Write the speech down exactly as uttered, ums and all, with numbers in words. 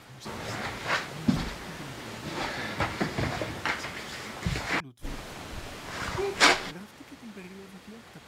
Γράφτηκε την περίοδο χίλια οκτακόσια